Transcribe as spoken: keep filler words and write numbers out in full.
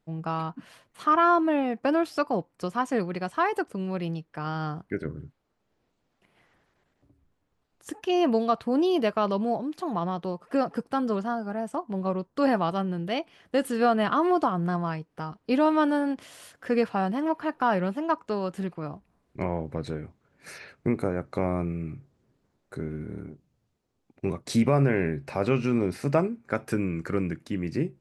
뭔가 사람을 빼놓을 수가 없죠. 사실 우리가 사회적 동물이니까. 그죠, 그죠. 특히 뭔가 돈이 내가 너무 엄청 많아도 극, 극단적으로 생각을 해서 뭔가 로또에 맞았는데 내 주변에 아무도 안 남아 있다. 이러면은 그게 과연 행복할까? 이런 생각도 들고요. 어, 맞아요. 그러니까 약간 그 뭔가 기반을 다져주는 수단 같은 그런 느낌이지.